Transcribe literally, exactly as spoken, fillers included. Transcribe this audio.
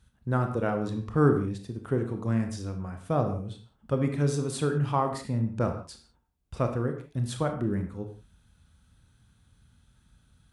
Not that I was impervious to the critical glances of my fellows, but because of a certain hog-skinned belt, plethoric and sweat-bewrinkled,